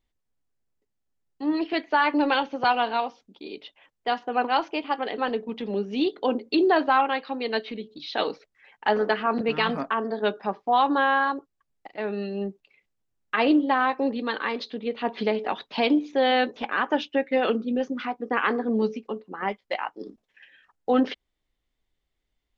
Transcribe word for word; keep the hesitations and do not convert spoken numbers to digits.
Hm, Ich würde sagen, wenn man aus der Sauna rausgeht, dass wenn man rausgeht, hat man immer eine gute Musik und in der Sauna kommen ja natürlich die Shows. Also da haben wir ganz Aha. andere Performer, ähm, Einlagen, die man einstudiert hat, vielleicht auch Tänze, Theaterstücke und die müssen halt mit einer anderen Musik untermalt werden. Und